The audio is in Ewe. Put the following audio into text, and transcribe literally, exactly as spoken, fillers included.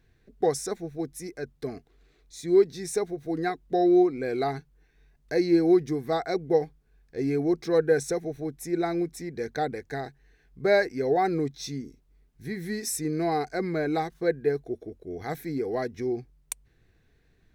Wokpɔ seƒoƒoti etɔ̃ siwo dzi seƒoƒo nyakpɔwo le la, eye wodzo va egbɔ, eye wotrɔ ɖe seƒoƒoti la ŋuti ɖekaɖeka be yewoano tsi vivi si nɔa eme la ƒe ɖe kokoko hafi yewoadzo.